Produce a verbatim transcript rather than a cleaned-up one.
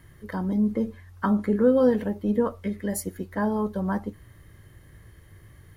aunque luego del retiro el clasificado automático